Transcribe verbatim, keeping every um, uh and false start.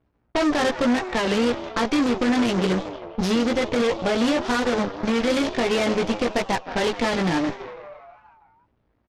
ം കറക്കുന്ന കലയിൽ അതിനിപുണനെങ്കിലും ജീവിതത്തിലെ വലിയ ഭാഗവും നിഴലിൽ കഴിയാൻ വിധിക്കപ്പെട്ട കളിക്കാരനാണ്.